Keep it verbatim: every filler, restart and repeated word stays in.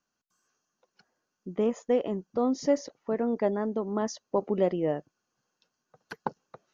Desde entonces fueron ganando más popularidad.